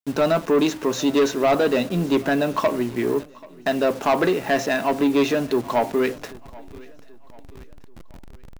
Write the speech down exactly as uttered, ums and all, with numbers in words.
internal police procedures rather than independent court review, and the public has an obligation to cooperate.